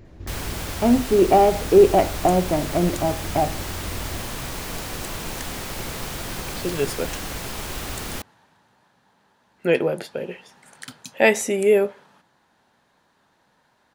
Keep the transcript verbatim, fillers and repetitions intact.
N C S, A X S, and N S S. Just this way. Wait, web spiders. I see you.